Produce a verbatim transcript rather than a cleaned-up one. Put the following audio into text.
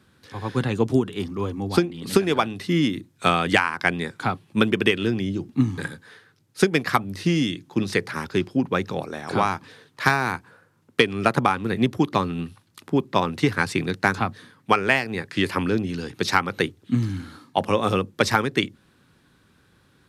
เพราะพรรคเพื่อไทยก็พูดเองด้วยเมื่อวานนี้ซึ่งในวันที่หย่ากันเนี่ยมันเป็นประเด็นเรื่องนี้อยู่นะซึ่งเป็นคำที่คุณเศรษฐาเคยพูดไว้ก่อนแล้วว่าถ้าเป็นรัฐบาลเมื่อไหร่นี่พูดตอนพูดตอนที่หาเสียงเลือกตั้งวันแรกเนี่ยคือจะทำเรื่องนี้เลยประชามติออกประชามติ